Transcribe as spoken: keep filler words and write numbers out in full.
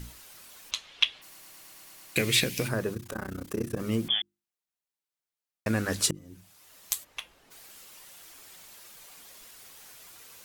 Kabishatu hari bitanu teza migi yana na chini